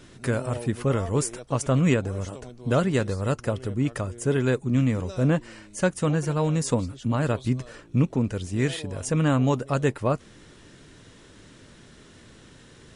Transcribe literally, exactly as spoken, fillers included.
Că ar fi fără rost, asta nu e adevărat. Dar e adevărat că ar trebui ca țările Uniunii Europene să acționeze la unison, mai rapid, nu cu întârzieri și de asemenea în mod adecvat